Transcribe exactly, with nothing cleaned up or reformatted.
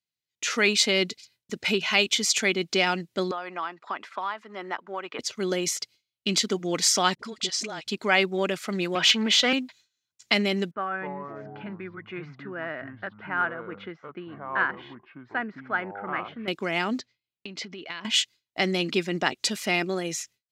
treated, the pH is treated down below nine point five, and then that water gets released into the water cycle, just like your grey water from your washing machine. And then the bones can be reduced to a, a powder, which is the ash. Same as flame cremation. They're ground into the ash and then given back to families